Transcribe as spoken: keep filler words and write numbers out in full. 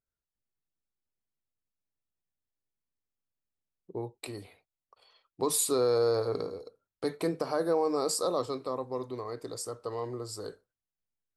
اوكي. بص، آه، بك انت حاجة وانا اسأل عشان تعرف برضو نوعية الاسئلة بتبقى عاملة ازاي.